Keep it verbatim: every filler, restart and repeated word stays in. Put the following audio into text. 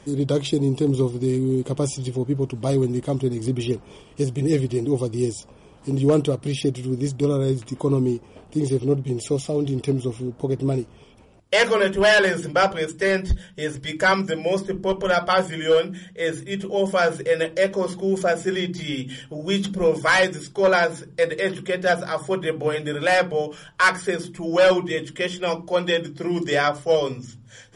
reduction in terms of the capacity for people to buy when they come to an exhibition has been evident over the years. And you want to appreciate it with this dollarized economy, things have not been so sound in terms of pocket money. Econet While in Zimbabwe's tent has become the most popular pavilion as it offers an eco-school facility which provides scholars and educators affordable and reliable access to world educational content through their phones.